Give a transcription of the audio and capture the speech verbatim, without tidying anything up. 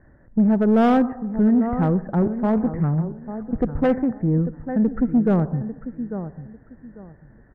We have a large furnished house outside the town with a pleasant view and a pretty garden.